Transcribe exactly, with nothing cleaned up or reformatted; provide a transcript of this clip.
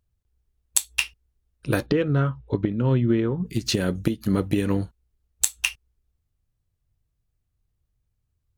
Latina obino yweo I ceng abic mabino.